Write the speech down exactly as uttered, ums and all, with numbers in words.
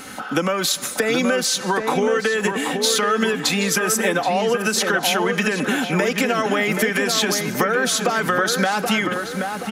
The most famous, the most recorded, famous recorded sermon of Jesus in all Jesus of the scripture. We've been making our way through this just verse by verse. Matthew